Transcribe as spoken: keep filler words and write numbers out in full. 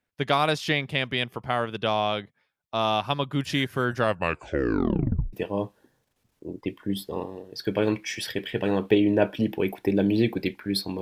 the Goddess Jane Campion for Power of the Dog, uh, Hamaguchi for Drive My Car, et cetera. Ou t'es plus dans... Est-ce que par exemple tu serais prêt par exemple à payer une appli pour écouter de la musique ou t'es plus en mode